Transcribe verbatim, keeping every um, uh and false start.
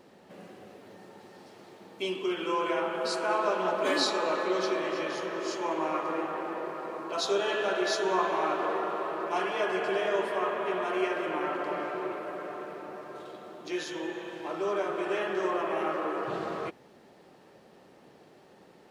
In quell'ora stavano presso la croce di Gesù, sua madre, la sorella di sua madre, Maria di Cleofa e Maria di Marta. Gesù, allora vedendo la madre,